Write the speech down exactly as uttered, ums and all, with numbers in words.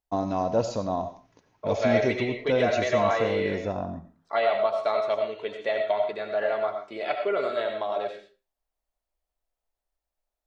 No, no, adesso no. Le ho Ok, finite quindi, quindi tutte, ci almeno sono solo gli hai, esami. hai abbastanza comunque il tempo anche di andare la mattina. E quello non è male.